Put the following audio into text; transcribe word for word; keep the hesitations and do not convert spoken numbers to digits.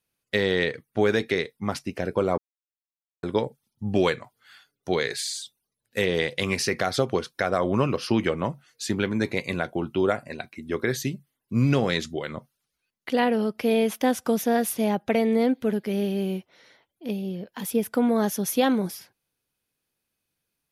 eh, puede que masticar con la boca algo bueno. Pues eh, en ese caso, pues cada uno lo suyo, ¿no? Simplemente que en la cultura en la que yo crecí no es bueno. Claro, que estas cosas se aprenden porque eh, así es como asociamos.